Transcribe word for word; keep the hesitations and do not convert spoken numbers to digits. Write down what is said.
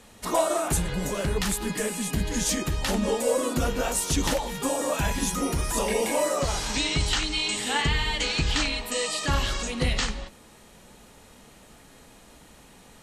Цэгүүгээр бүсний гэрдэж бидний чи хомдоор надаас чи холдоор агиж бүү зовоогоор би чиний хайрыг хизэж тахгүй нэ